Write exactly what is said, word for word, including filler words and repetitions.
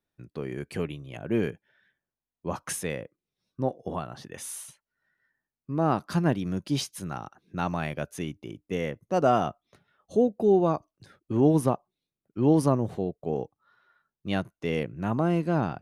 という距離にある惑星のお話です。まあかなり無機質な名前がついていて、ただ方向は魚座魚座の方向にあって、名前が